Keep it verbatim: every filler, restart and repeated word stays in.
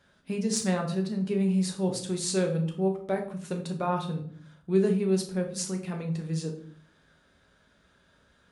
He dismounted, and giving his horse to his servant, walked back with them to Barton, whither he was purposely coming to visit.